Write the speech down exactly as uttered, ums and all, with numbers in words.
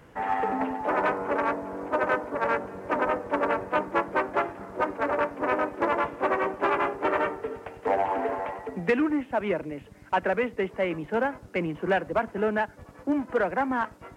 De lunes a viernes, a través de esta emisora peninsular de Barcelona, un programa